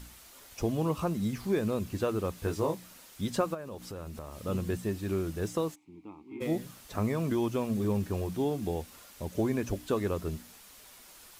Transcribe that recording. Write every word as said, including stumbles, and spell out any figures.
조문을 한 이후에는 기자들 앞에서 이 차 가해는 없어야 한다라는 메시지를 냈었습니다. 그리고 예. 장영 류호정 의원 경우도 뭐 고인의 족적이라든지